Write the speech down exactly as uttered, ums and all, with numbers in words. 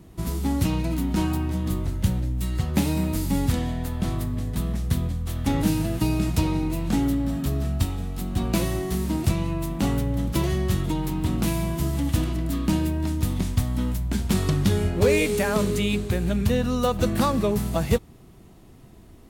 Way down deep in the middle of the Congo, a hip